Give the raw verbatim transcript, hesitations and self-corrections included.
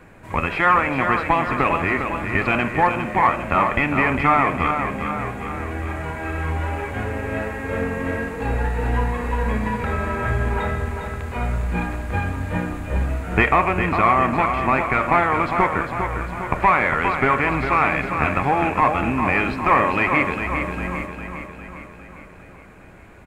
For the sharing of responsibility is an important part of Indian childhood. The ovens are much like a fireless cooker. A fire is built inside, and the whole oven is thoroughly heated.